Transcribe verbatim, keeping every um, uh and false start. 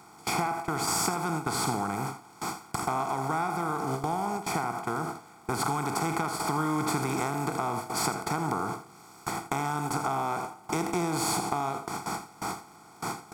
chapter seven this morning, uh, a rather long chapter that's going to take us through to the end of September. And uh, it is uh,